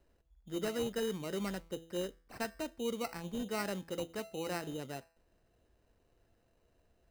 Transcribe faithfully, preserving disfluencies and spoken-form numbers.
விதவைகள் மறுமணத்துக்கு சட்டப்பூர்வ அங்கீகாரம் கிடைக்க போராடியவர்.